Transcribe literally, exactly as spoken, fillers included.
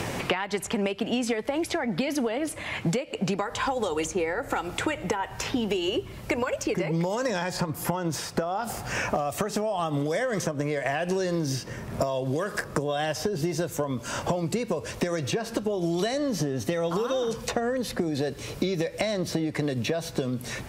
Gadgets can make it easier thanks to our GizWiz. Dick DeBartolo is here from twit dot T V. Good morning to you, Dick. Good morning. I have some fun stuff. Uh, first of all, I'm wearing something here. Adlin's uh, work glasses. These are from Home Depot. They're adjustable lenses. They're a little ah. turn screws at either end so you can adjust them